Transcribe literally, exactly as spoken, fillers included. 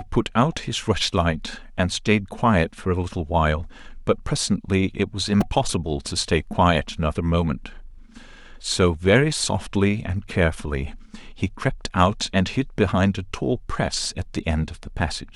put out his rushlight and stayed quiet for a little while, but presently it was impossible to stay quiet another moment. So very softly and carefully he crept out and hid behind a tall press at the end of the passage.